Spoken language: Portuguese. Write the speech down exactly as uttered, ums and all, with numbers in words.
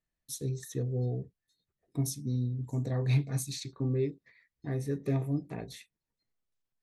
Não sei se eu vou conseguir encontrar alguém para assistir comigo, mas eu tenho vontade.